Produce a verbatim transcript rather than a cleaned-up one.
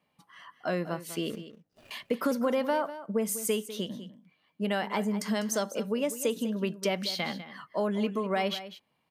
over fear. Because whatever we're seeking, you know, as in terms of if we are seeking redemption or liberation